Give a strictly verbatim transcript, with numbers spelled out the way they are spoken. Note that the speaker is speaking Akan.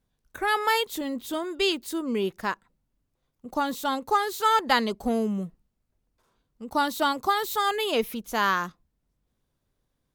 Kraman tuntum bi retu mmirika. Nkɔnsɔnkɔnsɔn da ne kɔn mu. Nkɔnsɔnkɔnsɔn no yɛ fitaa.